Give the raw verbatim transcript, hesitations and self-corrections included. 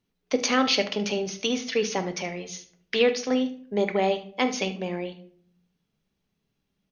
The township contains these three cemeteries: Beardsley, Midway, and Saint Mary.